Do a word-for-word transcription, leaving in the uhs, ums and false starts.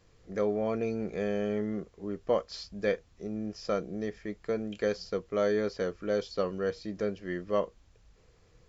The warning amid reports that insignificant gas supplies have left some residents without